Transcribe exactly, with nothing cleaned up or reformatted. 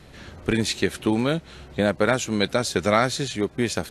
πριν σκεφτούμε για να περάσουμε μετά σε δράσεις οι οποίες